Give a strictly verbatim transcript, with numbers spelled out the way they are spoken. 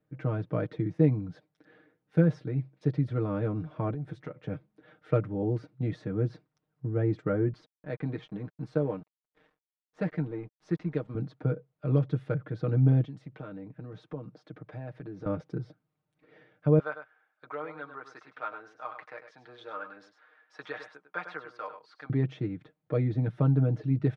It tries by two things. Firstly, cities rely on hard infrastructure, flood walls, new sewers, raised roads, air conditioning, and so on. Secondly, city governments put a lot of focus on emergency planning and response to prepare for disasters. However, a growing number of city planners, architects and designers suggest that better results can be achieved by using a fundamentally different